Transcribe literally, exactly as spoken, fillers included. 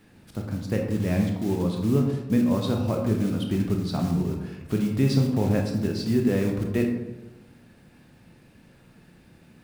efter konstante læringskurver osv., men også at hold bliver ved med at spille på den samme måde. Fordi det, som Poul Hansen der siger, det er jo på den